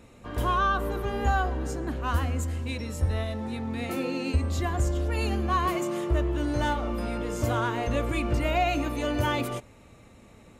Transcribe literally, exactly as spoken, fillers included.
Path of lows and highs, it is then you may just realize that the love you decide every day of your life